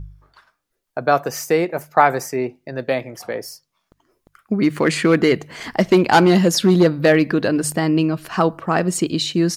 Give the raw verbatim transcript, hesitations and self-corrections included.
about the state of privacy in the banking space. We for sure did. I think Amir has really a very good understanding of how privacy issues